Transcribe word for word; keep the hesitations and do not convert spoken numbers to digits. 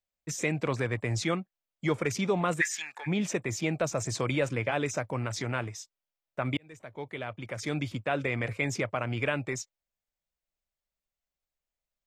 centros de detención y ofrecido más de cinco mil setecientas asesorías legales a connacionales. También destacó que la aplicación digital de emergencia para migrantes